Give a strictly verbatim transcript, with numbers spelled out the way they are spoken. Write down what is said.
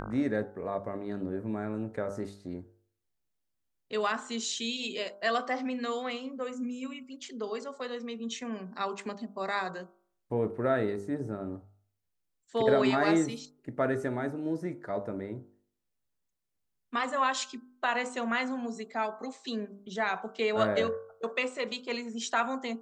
direto lá pra minha noiva, mas ela não quer assistir. Eu assisti, é, ela terminou em dois mil e vinte e dois ou foi dois mil e vinte e um, a última temporada? Foi por aí, esses anos. Que era Foi, eu mais, assisti. que parecia mais um musical também. Mas eu acho que pareceu mais um musical pro fim, já, porque eu, eu, É. eu percebi que eles estavam tentando